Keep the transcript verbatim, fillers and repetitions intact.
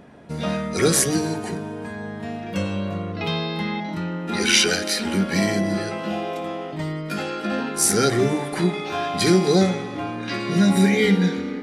разлуку держать любимую за руку, дела на время